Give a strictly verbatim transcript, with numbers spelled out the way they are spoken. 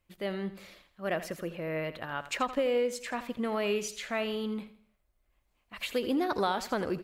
them. What else have we heard? Uh, choppers, traffic noise, train. Actually, in that last one that we